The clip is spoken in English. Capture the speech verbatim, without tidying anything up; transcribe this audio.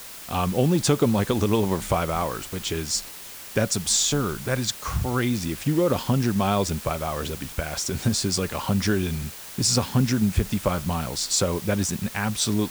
Um, only took him like a little over five hours, which is, that's absurd. That is crazy. If you rode one hundred miles in five hours, that'd be fast. And this is like one hundred and this is one hundred fifty-five miles. So that is an absolute